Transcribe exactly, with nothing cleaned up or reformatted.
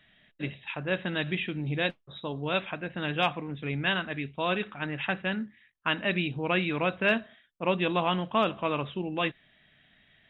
حدثنا بشر بن هلال الصواف حدثنا جعفر بن سليمان عن أبي طارق عن الحسن عن أبي هريرة رضي الله عنه قال قال رسول الله